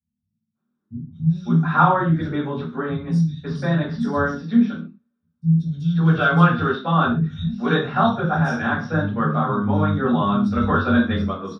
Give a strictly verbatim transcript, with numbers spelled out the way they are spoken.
Wh- How are you going to be able to bring His- Hispanics to our institution? To which I wanted to respond, would it help if I had an accent or if I were mowing your lawn? But of course, I didn't think about those